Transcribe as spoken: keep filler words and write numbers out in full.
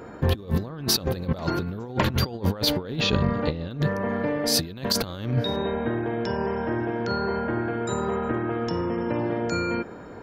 to have learned something about the neural control of respiration, and see you next time.